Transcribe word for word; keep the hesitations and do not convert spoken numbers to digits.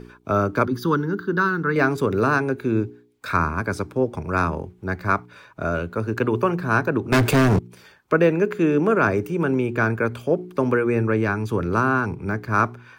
กับอีกส่วนหนึ่งก็คือด้านระยางส่วนล่างก็คือขากับสะโพกของเรานะครับก็คือกระดูกต้นขากระดูกหน้าแข้งประเด็นก็คือเมื่อไหร่ที่มันมีการกระทบตรงบริเวณระยางส่วนล่างนะครับ